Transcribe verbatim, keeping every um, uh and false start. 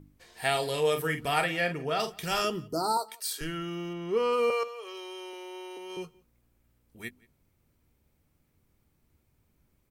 Hello, everybody, and welcome back to... We-